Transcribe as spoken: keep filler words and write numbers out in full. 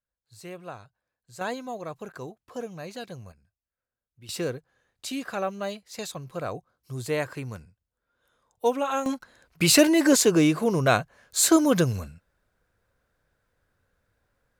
जेब्ला जाय मावग्राफोरखौ फोरोंनाय जादोंमोन, बिसोर थि खालामनाय सेसनफोराव नुजायाखैमोन, अब्ला आं बिसोरनि गोसो गैयैखौ नुना सोमोदोंमोन।